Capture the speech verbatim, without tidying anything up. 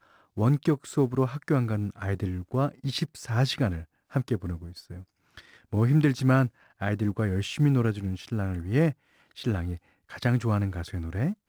원격 수업으로 학교 안 가는 아이들과 이십사 시간을 함께 보내고 있어요. 뭐 힘들지만 아이들과 열심히 놀아주는 신랑을 위해 신랑이 가장 좋아하는 가수의 노래